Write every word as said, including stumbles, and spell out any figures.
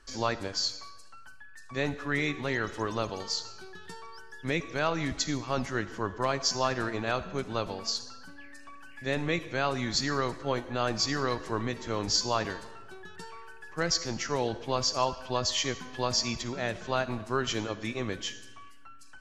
lightness. Then create layer for levels. Make value two hundred for bright slider in output levels. Then make value zero point nine zero for midtone slider. Press Ctrl plus Alt plus Shift plus E to add flattened version of the image.